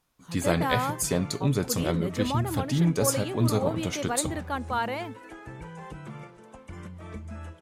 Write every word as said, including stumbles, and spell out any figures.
die seine effiziente Umsetzung ermöglichen, verdienen deshalb unsere Unterstützung.